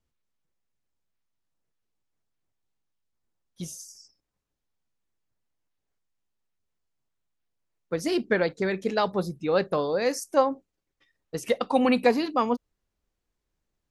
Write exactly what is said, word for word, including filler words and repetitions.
Quiz- Pues sí, pero hay que ver qué es el lado positivo de todo esto. Es que comunicaciones vamos